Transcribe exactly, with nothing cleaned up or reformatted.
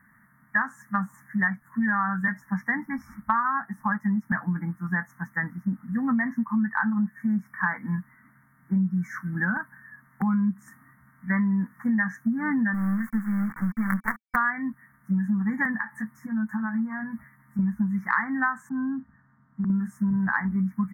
das, was vielleicht früher selbstverständlich war, ist heute nicht mehr unbedingt so selbstverständlich. Junge Menschen kommen mit anderen Fähigkeiten in die Schule und wenn Kinder spielen, dann müssen sie im Hier und Jetzt sein, sie müssen Regeln akzeptieren und tolerieren, sie müssen sich einlassen, sie müssen ein wenig motiviert